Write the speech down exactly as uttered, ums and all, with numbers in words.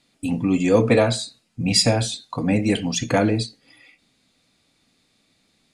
Incluye óperas, misas, comedias musicales